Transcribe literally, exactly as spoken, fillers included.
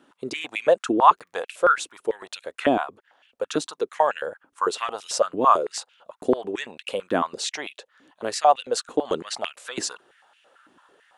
Indeed, we meant to walk a bit first before we took a cab, but just at the corner, for as hot as the sun was, a cold wind came down the street, and I saw that Miss Coleman must not face it.